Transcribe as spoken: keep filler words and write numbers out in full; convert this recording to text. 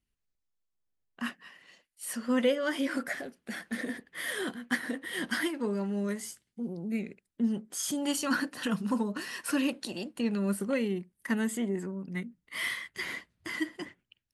あ、それは良かった。アイボがもうし、ね、うん死んでしまったらもう、それっきりっていうのもすごい悲しいですもんね。